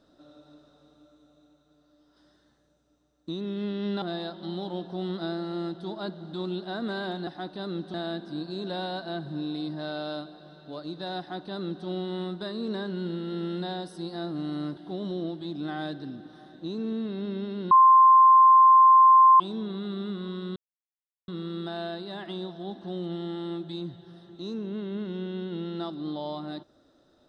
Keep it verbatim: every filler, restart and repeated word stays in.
إنما يأمركم أن تؤدوا الأمانة حكمتات إلى أهلها وإذا حكمتم بين الناس أن تحكموا بالعدل إن مما يعظكم به إن الله